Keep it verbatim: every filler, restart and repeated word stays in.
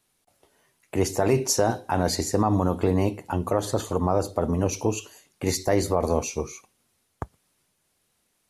Cristal·litza en el sistema monoclínic en crostes formades per minúsculs cristalls verdosos.